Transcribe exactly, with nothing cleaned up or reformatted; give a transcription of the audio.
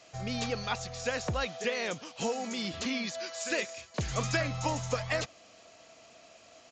Me and my success like damn, homie, he's sick. I'm thankful for every